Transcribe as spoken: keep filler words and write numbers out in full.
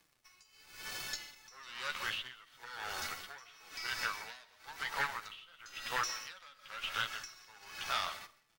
moving over the centers toward the yet untouched end of